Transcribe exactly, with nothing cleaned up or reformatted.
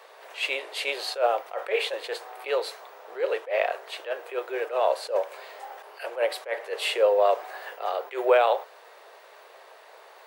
she she's um, our patient just feels really bad. She doesn't feel good at all. So I'm going to expect that she'll uh, uh, do well.